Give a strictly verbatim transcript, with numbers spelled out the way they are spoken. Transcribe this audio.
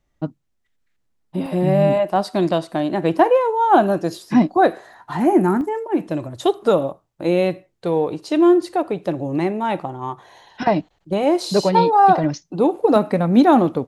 あ、へうん、え、確かに確かに。なんかイタリアは、なんてすっはい。ごい、あれ、何年前に行ったのかな、ちょっと、えーっと、一番近く行ったのごねんまえかな。はい。列車どこに行かれまは、した？どこだっけな、ミラノと